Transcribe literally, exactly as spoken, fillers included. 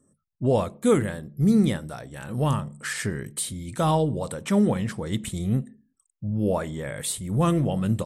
我个人明年的愿望是提高我的中文水平，我也希望我们的